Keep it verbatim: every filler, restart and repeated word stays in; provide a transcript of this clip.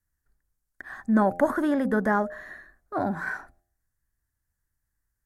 No po chvíli dodal, oh,